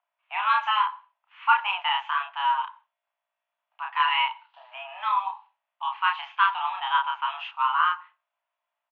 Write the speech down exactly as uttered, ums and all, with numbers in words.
E o nuanță foarte interesantă pe care, din nou, o face statul român de data asta, nu școala,